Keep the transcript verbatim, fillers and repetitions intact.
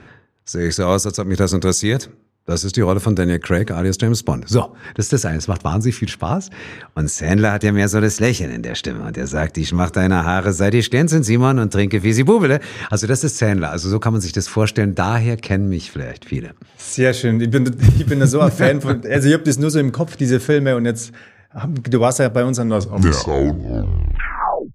Sehe ich so aus, als ob mich das interessiert? Das ist die Rolle von Daniel Craig alias James Bond. So, das ist das eine. Es macht wahnsinnig viel Spaß. Und Sandler hat ja mehr so das Lächeln in der Stimme. Und er sagt, ich mach deine Haare, seit ich glänzend, Simon, und trinke wie sie Bubele. Also das ist Sandler. Also so kann man sich das vorstellen. Daher kennen mich vielleicht viele. Sehr schön. Ich bin, ich bin da so ein Fan von, also ich habe das nur so im Kopf, diese Filme. Und jetzt, du warst ja bei uns an das. Ja.